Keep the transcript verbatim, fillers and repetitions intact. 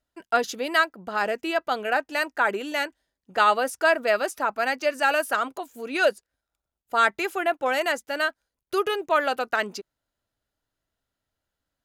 अश्विनाक भारतीय पंगडांतल्यान काडिल्ल्यान गावस्कर वेवस्थापनाचेर जालो सामको फुर्योज. फाटींफुडें पळयनासतना तुटून पडलो तो तांचेर.